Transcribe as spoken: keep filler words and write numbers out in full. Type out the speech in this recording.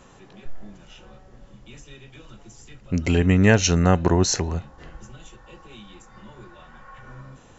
для меня жена бросила